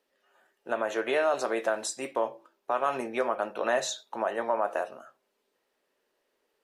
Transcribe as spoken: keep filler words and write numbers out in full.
La majoria dels habitants d'Ipoh parlen l'idioma cantonès com a llengua materna.